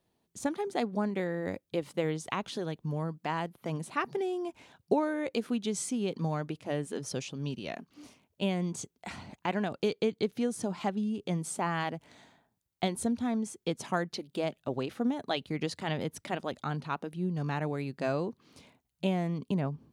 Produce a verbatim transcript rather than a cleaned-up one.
Sometimes I wonder if there's actually like more bad things happening or if we just see it more because of social media. And I don't know, it, it, it feels so heavy and sad. And sometimes it's hard to get away from it. Like you're just kind of, it's kind of like on top of you no matter where you go. And, you know,